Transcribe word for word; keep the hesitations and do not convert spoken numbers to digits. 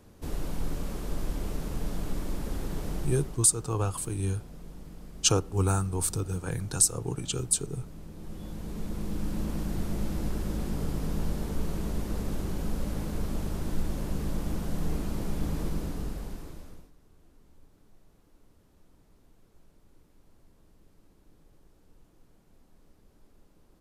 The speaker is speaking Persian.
یه دو سه تا وقفه شاید بلند افتاده و این تصور ایجاد شده.